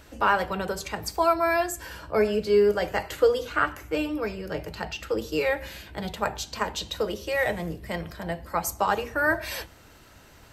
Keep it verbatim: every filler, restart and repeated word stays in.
buy like one of those transformers, or you do like that twilly hack thing where you like attach a twilly here and attach, attach a twilly here, and then you can kind of cross body her.